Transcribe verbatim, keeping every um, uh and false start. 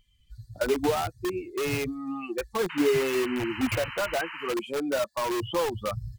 adeguati, e, e poi si è incartata anche sulla vicenda Paolo Sousa,